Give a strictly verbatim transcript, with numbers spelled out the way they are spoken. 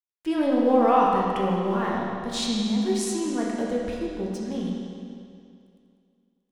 Feeling wore off after a while, but she never seemed like other people to me.